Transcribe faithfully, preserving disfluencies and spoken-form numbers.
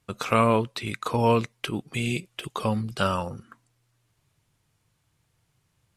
The crowd he called to me to come down.